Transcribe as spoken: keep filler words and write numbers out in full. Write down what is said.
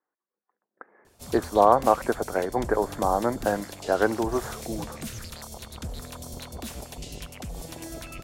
Es war nach der Vertreibung der Osmanen ein herrenloses Gut.